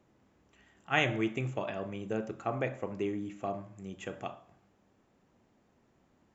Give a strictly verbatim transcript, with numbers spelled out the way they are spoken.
I am waiting for Almeda to come back from Dairy Farm Nature Park